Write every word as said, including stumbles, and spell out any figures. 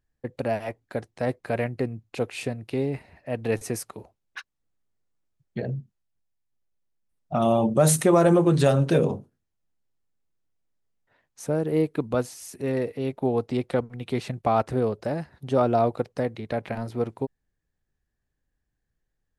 Track करता है current instruction के एड्रेसेस को। क्या? अ, बस के बारे में कुछ जानते हो? सर एक बस ए- एक वो होती है, कम्युनिकेशन पाथवे होता है जो अलाउ करता है डेटा ट्रांसफर को।